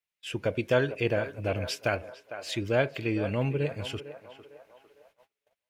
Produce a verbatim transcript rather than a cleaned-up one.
Su capital era Darmstadt, ciudad que le dio nombre en sus